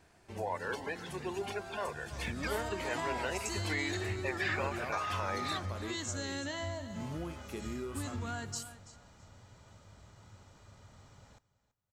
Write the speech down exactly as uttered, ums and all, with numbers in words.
Water mixed with aluminum powder. Turn the camera ninety degrees and shot at a high speed. Muy queridos amigos.